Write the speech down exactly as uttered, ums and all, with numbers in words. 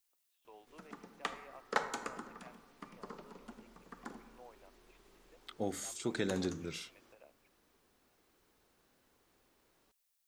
oldu ve hikayeyi aslında kendisi yazdı. Bir oyunu oynatmıştı bize. Of, çok eğlencelidir.